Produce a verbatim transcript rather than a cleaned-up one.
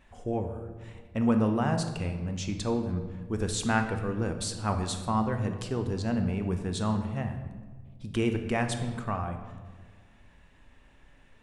horror. And when the last came, and she told him with a smack of her lips how his father had killed his enemy with his own hand, he gave a gasping cry